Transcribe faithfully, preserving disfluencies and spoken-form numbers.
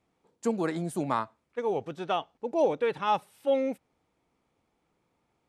中国的因素吗？这个我不知道，不过我对他封